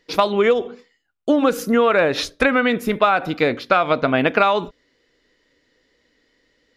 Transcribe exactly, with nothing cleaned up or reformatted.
Falo eu, uma senhora extremamente simpática que estava também na crowd.